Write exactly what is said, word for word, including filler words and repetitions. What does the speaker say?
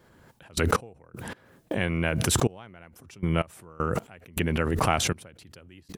has a cohort. And at the school I'm at, I'm fortunate enough where I can get into every classroom, so I teach at least